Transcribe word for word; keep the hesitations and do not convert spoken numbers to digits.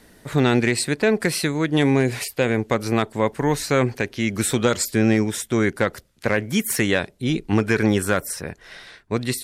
Андрей Светенко. Сегодня мы ставим под знак вопроса такие государственные устои, как традиция и модернизация. Вот действительно